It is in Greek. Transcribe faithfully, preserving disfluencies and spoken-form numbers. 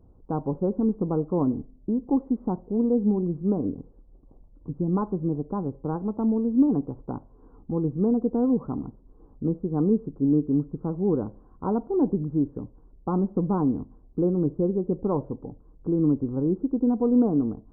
Τα αποθέσαμε στο μπαλκόνι. είκοσι σακούλες μολυσμένες, γεμάτες με δεκάδες πράγματα, μολυσμένα κι αυτά. Μολυσμένα και τα ρούχα μας. Με έχει γαμίσει η μύτη μου στη φαγούρα. Αλλά πού να την ξύσω? Πάμε στο μπάνιο. Πλένουμε χέρια και πρόσωπο. Κλείνουμε τη βρύση και την απολυμμένουμε.